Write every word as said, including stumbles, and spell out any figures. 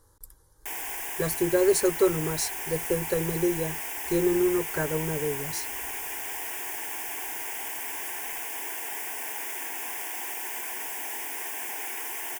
Las ciudades autónomas de Ceuta y Melilla tienen uno cada una de ellas.